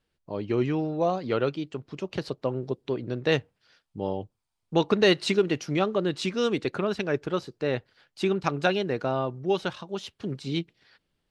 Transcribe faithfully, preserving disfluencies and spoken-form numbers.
어, 여유와 여력이 좀 부족했었던 것도 있는데 뭐 뭐 근데 지금 이제 중요한 거는 지금 이제 그런 생각이 들었을 때 지금 당장에 내가 무엇을 하고 싶은지